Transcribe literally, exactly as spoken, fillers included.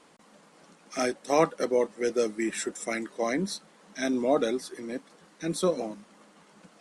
I thought about whether we should find coins and models in it and so on.